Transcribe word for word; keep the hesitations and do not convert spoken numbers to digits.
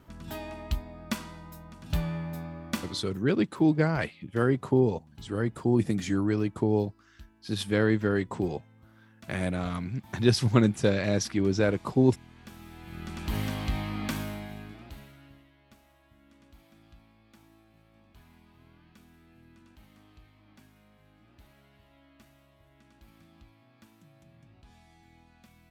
Episode. Really cool guy. He's very cool. He's very cool. He thinks you're really cool. It's just very, very cool. And um, I just wanted to ask you, was that a cool thing?